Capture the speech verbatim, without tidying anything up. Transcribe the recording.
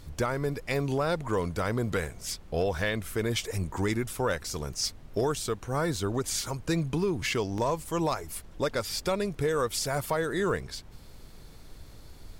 diamond and lab-grown diamond bands, all hand-finished and graded for excellence. Or surprise her with something blue she'll love for life, like a stunning pair of sapphire earrings.